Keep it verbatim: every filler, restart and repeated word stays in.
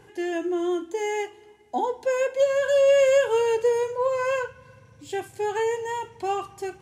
demandait, on peut bien rire de moi, je ferai n'importe quoi.